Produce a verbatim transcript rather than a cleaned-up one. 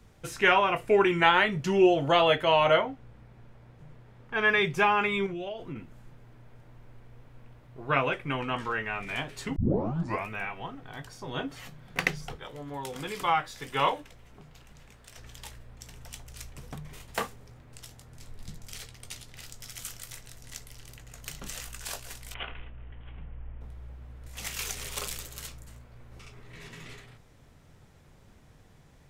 Skell out of forty-nine, dual relic auto. And then a Donnie Walton. Relic, no numbering on that. Two on that one. Excellent. Still got one more little mini box to go.